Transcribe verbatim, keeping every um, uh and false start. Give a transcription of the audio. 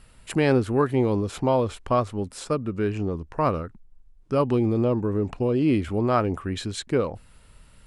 Each man is working on the smallest possible subdivision of the product. Doubling the number of employees will not increase his skill.